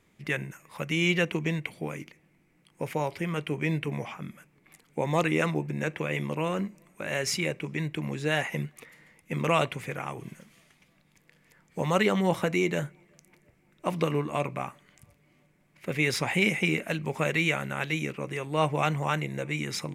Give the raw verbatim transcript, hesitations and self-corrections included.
الجنة خديجة بنت خويلد وفاطمة بنت محمد ومريم ابنة عمران وآسية بنت مزاحم امرأة فرعون. ومريم وخديجة أفضل الأربع. ففي صحيح البخاري عن علي رضي الله عنه عن النبي صلى